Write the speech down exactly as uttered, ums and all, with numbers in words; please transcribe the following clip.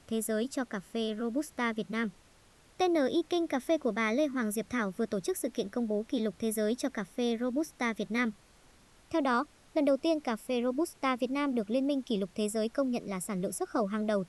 thế giới cho cà phê Robusta Việt Nam. tê en i kênh cà phê của bà Lê Hoàng Diệp Thảo vừa tổ chức sự kiện công bố kỷ lục thế giới cho cà phê Robusta Việt Nam. Theo đó, lần đầu tiên cà phê Robusta Việt Nam được Liên minh kỷ lục thế giới công nhận là sản lượng xuất khẩu hàng đầu